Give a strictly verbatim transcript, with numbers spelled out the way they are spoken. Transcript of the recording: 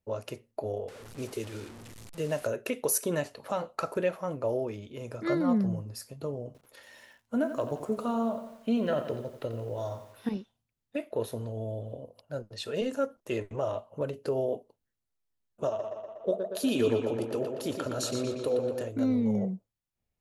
は結構見てる。で、なんか結構好きな人、ファン、隠れファンが多い映画うかなと思うん。んですけど、まあなんか僕がいいなと思ったのは、はい。結構その、なんでしょう、映画ってまあ割と、まあ、大きい喜びと大きい悲しみとみたいうなののん。